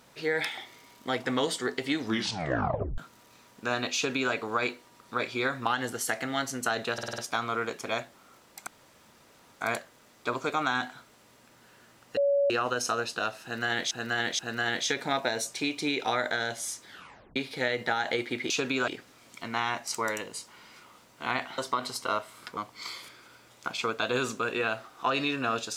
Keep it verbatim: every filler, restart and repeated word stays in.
here, like the most, if you reasonable, then it should be like right, right here. Mine is the second one since I just downloaded it today. Alright, double click on that. See all this other stuff, and then it, and then it, and then it should come up as T T R S E K dot app. It should be like, and that's where it is. Alright, this bunch of stuff. Well, not sure what that is, but yeah, all you need to know is just